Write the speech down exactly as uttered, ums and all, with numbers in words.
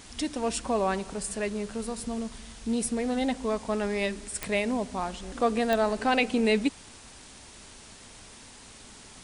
Čitavo školovanje kroz srednju i kroz osnovnu nismo imali nekoga ko nam je skrenuo pažnju. Kao generalno, kao neki nebitni.